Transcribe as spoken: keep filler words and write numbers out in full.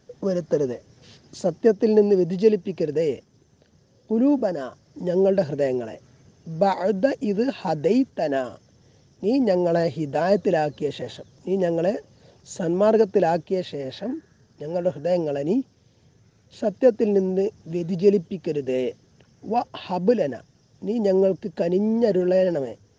വരുത്തരുത്, സത്യത്തിൽ നിന്ന് വ്യതിചലിപ്പിക്കരുതേ. ഖുലൂബന ഞങ്ങളുടെ ഹൃദയങ്ങളെ, ബഅദ ഇത് ഹദൈതന നീ ഞങ്ങളെ ഹിദായത്തിലാക്കിയ ശേഷം, നീ ഞങ്ങളെ സന്മാർഗത്തിലാക്കിയ ശേഷം ഞങ്ങളുടെ ഹൃദയങ്ങളെ നീ സത്യത്തിൽ നിന്ന് വ്യതിചലിപ്പിക്കരുതേ. വ ഹബുലന നീ ഞങ്ങൾക്ക് കനിഞ്ഞരുളണമേ,